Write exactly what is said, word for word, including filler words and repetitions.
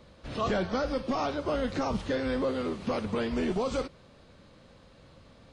Yeah, beg the pardon, a bunch of cops came in, they weren't going to try to blame me, was it?